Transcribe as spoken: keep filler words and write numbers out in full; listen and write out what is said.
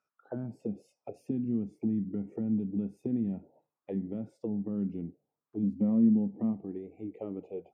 Crassus assiduously befriended Licinia, a Vestal virgin, whose valuable property he coveted.